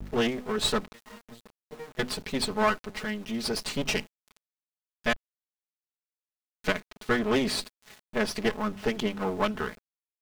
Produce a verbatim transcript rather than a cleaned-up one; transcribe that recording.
or sub it's a piece of art portraying Jesus' teaching. And in fact, at the very least, it has to get one thinking or wondering.